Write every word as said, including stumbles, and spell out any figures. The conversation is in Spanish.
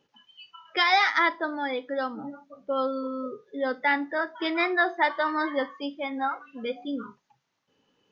Cada átomo de cromo, por lo tanto, tiene dos átomos de oxígeno vecinos.